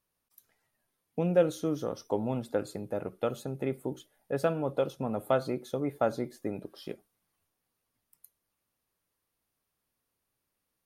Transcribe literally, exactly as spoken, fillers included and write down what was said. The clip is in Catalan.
Un dels usos comuns dels interruptors centrífugs és amb motors monofàsics o bifàsics d'inducció.